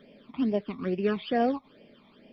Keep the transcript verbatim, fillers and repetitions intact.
on different radio shows.